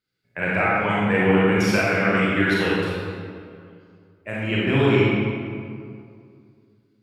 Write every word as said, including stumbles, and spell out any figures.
And at that point, they would have been seven or eight years late. And the ability